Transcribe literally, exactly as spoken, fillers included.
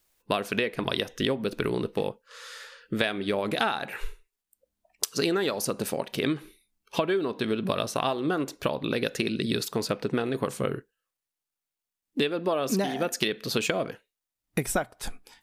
Varför det kan vara jättejobbigt beroende på vem jag är. Så innan jag sätter fart, Kim, har du något du vill bara så allmänt prata, lägga till i just konceptet människor? För det är väl bara att skriva Nej. ett skript och så kör vi. Exakt.